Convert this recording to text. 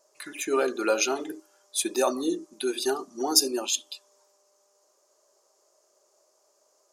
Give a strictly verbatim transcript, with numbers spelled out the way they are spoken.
Culturel de la jungle, ce dernier devient moins énergique.